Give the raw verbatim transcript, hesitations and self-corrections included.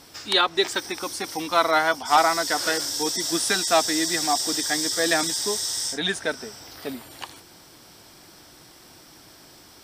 ये आप देख सकते हैं कब से फुंकार रहा है, बाहर आना चाहता है, बहुत ही गुस्सेल सांप है। ये भी हम आपको दिखाएंगे, पहले हम इसको रिलीज करते हैं। चलिए।